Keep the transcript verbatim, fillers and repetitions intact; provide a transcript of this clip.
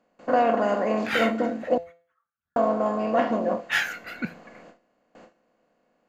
La verdad, en, en, en, no, no me imagino.